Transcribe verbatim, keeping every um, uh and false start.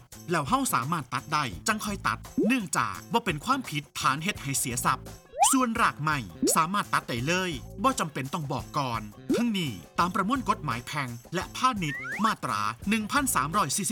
แล้วเฮาสามารถตัดได้จังค่อยตัดเนื่องจากบ่เป็นความผิดฐานเฮ็ดให้เสียทรัพย์ส่วนรากไม้สามารถตัดได้เลยบ่จำเป็นต้องบอกก่อนทั้งนี้ตามประมวลกฎหมายแพ่งและพาณิชย์มาตราหนึ่งพันสามร้อยสี่สิบ